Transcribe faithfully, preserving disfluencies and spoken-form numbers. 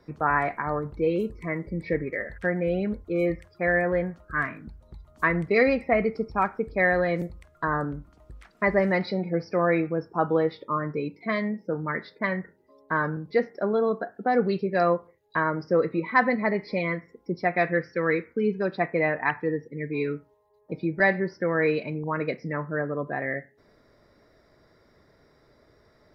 by our Day ten contributor. Her name is Carolyn Hines. I'm very excited to talk to Carolyn. Um, as I mentioned, her story was published on Day ten, so March tenth, um, just a little bit, about a week ago. Um, so if you haven't had a chance to check out her story, please go check it out after this interview. If you've read her story and you want to get to know her a little better.